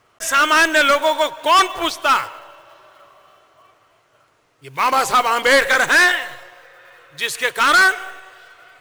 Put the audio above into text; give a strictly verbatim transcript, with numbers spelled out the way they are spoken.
सामान्य लोगों को कौन पूछता? ये बाबा साहब आंबेडकर हैं जिसके कारण